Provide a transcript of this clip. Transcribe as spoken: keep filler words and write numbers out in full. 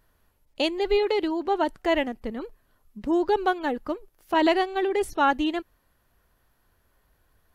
എന്നിവയുടെ രൂപവത്കരണത്തിനും ഭൂകമ്പങ്ങൾക്കും ഫലകങ്ങളുടെ സ്വാധീനം